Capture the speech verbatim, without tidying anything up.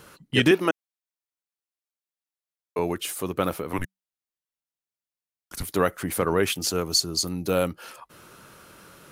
You yep. did mention, which for the benefit of Active Directory Federation services, and um,